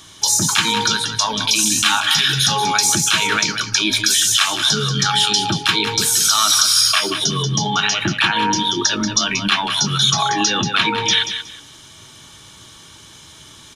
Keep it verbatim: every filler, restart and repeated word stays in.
一个是保金啊，手中还是配瑞的比这个是超车，秒心都别会是他是爆车，我们还想看人数 ，everybody knows，sorry little baby。